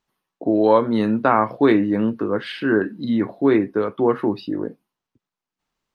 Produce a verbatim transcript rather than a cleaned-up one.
国民大会赢得市议会的多数席位。